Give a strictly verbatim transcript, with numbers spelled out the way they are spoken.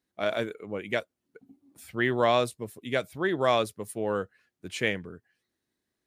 I, I what you got three Raws before you got three Raws before the Chamber.